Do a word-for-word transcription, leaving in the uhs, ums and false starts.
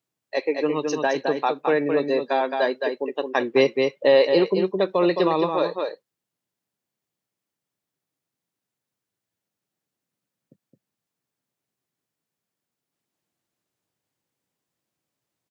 এক একজন হচ্ছে দায়িত্ব ভাগ করে নিল যে কার দায়িত্ব কোনটা থাকবে, এরকম এরকমটা করলে কি ভালো হয়?